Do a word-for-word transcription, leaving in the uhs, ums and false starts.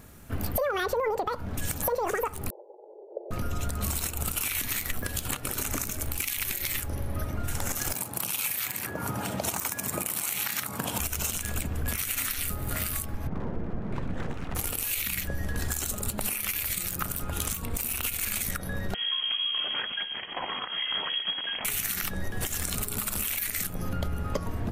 今天我们来吃糯米纸贝，先去一个黄色。